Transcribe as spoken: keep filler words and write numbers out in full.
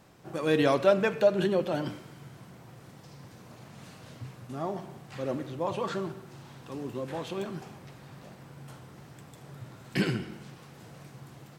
Vai jautājumi deputātu ziņotājiem? Nav? Varam likt uz balsošanu? Tā lūdzu nobalsojam.